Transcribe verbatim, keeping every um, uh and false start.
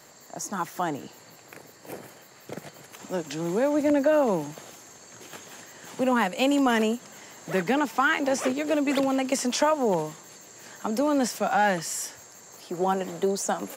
That's not funny. Look, Julie, where are we gonna go? We don't have any money. They're gonna find us, and you're gonna be the one that gets in trouble. I'm doing this for us. He wanted to do something